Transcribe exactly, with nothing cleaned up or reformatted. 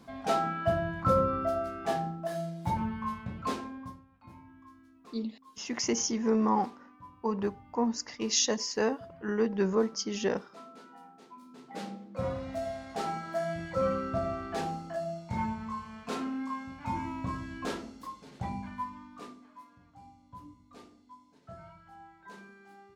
Il fit successivement au de conscrit chasseur, le de voltigeur.